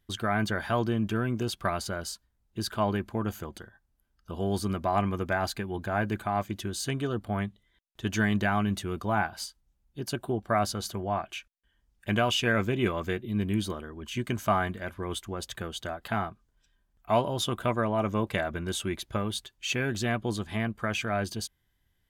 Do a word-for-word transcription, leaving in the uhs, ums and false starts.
grinds are held in during this process is called a portafilter. The holes in the bottom of the basket will guide the coffee to a singular point to drain down into a glass. It's a cool process to watch, and I'll share a video of it in the newsletter, which you can find at roast west coast dot com. I'll also cover a lot of vocab in this week's post, share examples of hand pressurized